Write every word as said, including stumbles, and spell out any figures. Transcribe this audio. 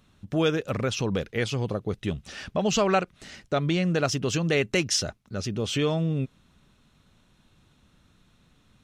puede resolver. Eso es otra cuestión. Vamos a hablar también de la situación de Etexa, la situación